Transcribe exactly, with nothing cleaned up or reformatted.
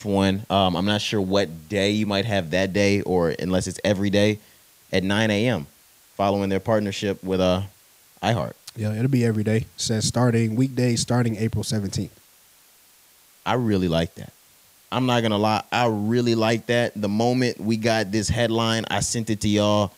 one. Um, I'm not sure what day you might have that day, or unless it's every day at nine a.m. following their partnership with uh, iHeart. Yeah, it'll be every day. It says starting weekdays starting April seventeenth. I really like that. I'm not going to lie. I really like that. The moment we got this headline, I sent it to y'all.